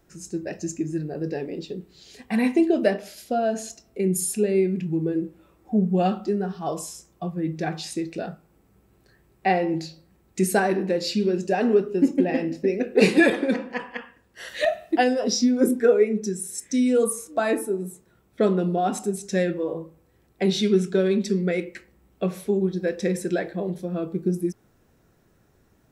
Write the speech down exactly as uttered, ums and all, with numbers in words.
That just gives it another dimension. And I think of that first enslaved woman who worked in the house of a Dutch settler and decided that she was done with this bland thing and that she was going to steal spices from the master's table, and she was going to make a food that tasted like home for her, because these